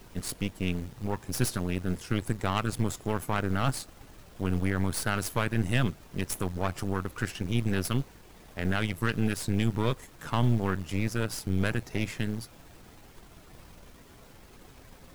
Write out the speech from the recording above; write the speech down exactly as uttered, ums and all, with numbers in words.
in speaking more consistently than the truth that God is most glorified in us when we are most satisfied in Him. It's the watchword of Christian hedonism. And now you've written this new book, Come Lord Jesus, Meditations